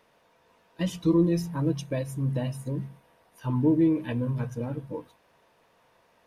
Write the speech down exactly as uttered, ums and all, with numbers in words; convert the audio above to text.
Аль түрүүнээс санаж байсан дайсан Самбуугийн амин газраар буудав.